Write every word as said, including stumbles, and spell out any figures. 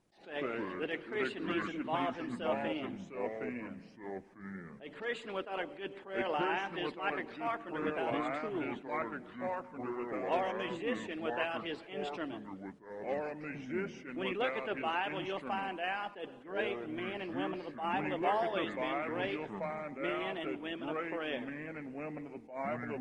faith that a Christian needs to involve himself in. A Christian without a good prayer life is like a carpenter without his tools, or a musician without his instrument. When you look at the Bible, you'll find out that great men and women of the Bible have always been great men and women of prayer.